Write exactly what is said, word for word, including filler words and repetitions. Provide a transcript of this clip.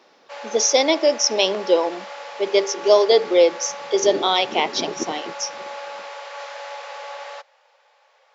The synagogue's main dome, with its gilded ribs, is an eye-catching sight.